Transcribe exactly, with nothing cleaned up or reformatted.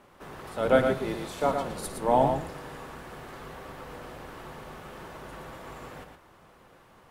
So don't get the instructions wrong.